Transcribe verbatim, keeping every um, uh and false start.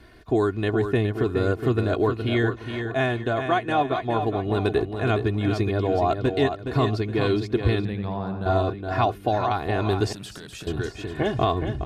cord and everything, and everything for the for, for the, the network, for the here. network here. And, uh, and right now I've got right Marvel Unlimited, Unlimited, and I've been using it a lot, it but it lot, comes and goes depending on uh, how far I am in the subscription. subscription. Um,